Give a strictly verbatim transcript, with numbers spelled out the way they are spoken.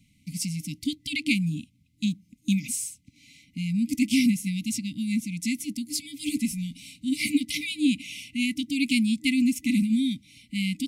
私実は鳥取県に い, います。えー、目的はですね、私が応援する ジェイツー 徳島ボルテスの応援のために、えー、鳥取県に行ってるんですけれども、えー、鳥